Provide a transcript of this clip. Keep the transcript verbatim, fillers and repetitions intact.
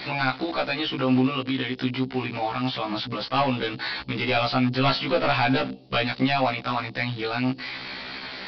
mengaku katanya sudah membunuh lebih dari tujuh puluh lima orang selama sebelas tahun dan menjadi alasan jelas juga terhadap banyaknya wanita-wanita yang hilang